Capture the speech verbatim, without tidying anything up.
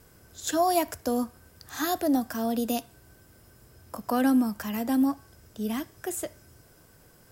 生薬とハーブの香りで心も体もリラックス。